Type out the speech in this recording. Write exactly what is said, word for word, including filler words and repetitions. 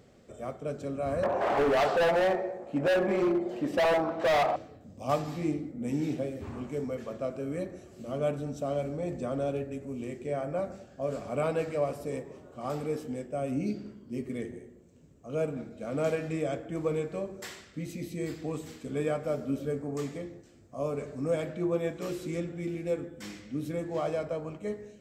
यात्रा चल रहा है। तो यात्रा में किधर भी किसान का भाग भी नहीं है बोल के मैं बताते हुए नागार्जुन सागर में जाना रेड्डी को लेके आना और हराने के वास्ते कांग्रेस नेता ही देख रहे हैं। अगर जाना रेड्डी एक्टिव बने तो पीसीसीआई पोस्ट चले जाता दूसरे को बोल के, और उन्होंने एक्टिव बने तो सीएलपी लीडर दूसरे को आ जाता बोल के